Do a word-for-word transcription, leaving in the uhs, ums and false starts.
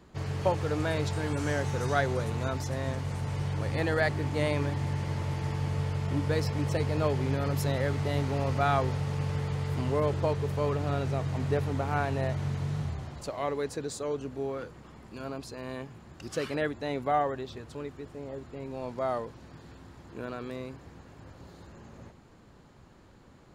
poker to mainstream America the right way, you know what I'm saying? With interactive gaming, we basically taking over, you know what I'm saying? Everything going viral. From World Poker for the Hunters, I'm, I'm definitely behind that. To all the way to the Soldier Board, you know what I'm saying? We're taking everything viral this year, twenty fifteen, everything going viral. You know what I mean?